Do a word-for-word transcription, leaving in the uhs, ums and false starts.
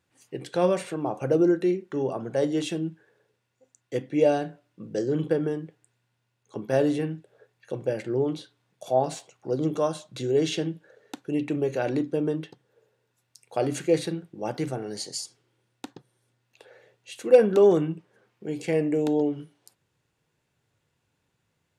It covers from affordability to amortization, A P R, balloon payment, comparison. It compares loans, cost, closing cost, duration, if you need to make early payment, qualification, what if analysis. Student loan, we can do